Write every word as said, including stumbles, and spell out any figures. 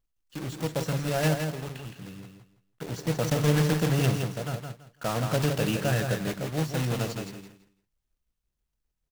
कि उसको पसंद भी आया है तो वो ठीक नहीं है, तो उसके पसंद होने से तो नहीं हो सकता ना, काम का जो तरीका है करने का वो सही होना चाहिए।